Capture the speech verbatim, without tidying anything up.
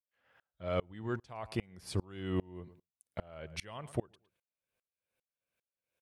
Uh, we were talking through uh, John fourteen.